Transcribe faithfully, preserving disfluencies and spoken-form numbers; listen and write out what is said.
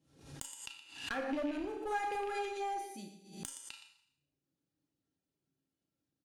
Agblemenuku aɖewoe nye esi.